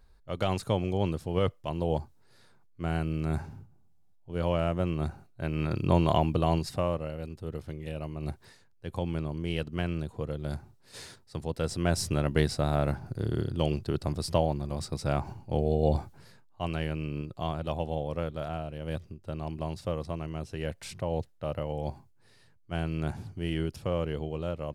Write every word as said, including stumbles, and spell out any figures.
ja, ganska omgående får vi upp han då. Men och vi har även en, någon ambulansförare, jag vet inte hur det fungerar, men det kommer någon medmänniskor eller som fått sms när det blir så här uh, långt utanför stan eller vad ska jag säga. Och han är ju en, eller har varit eller är, jag vet inte, en ambulansförare, så han är med sig hjärtstartare och men vi utför ju H L R